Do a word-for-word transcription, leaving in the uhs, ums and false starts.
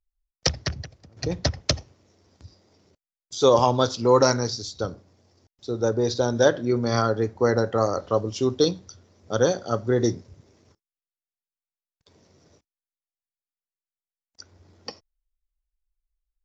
Okay. So how much load on a system? So that based on that you may have required a tr troubleshooting or a upgrading.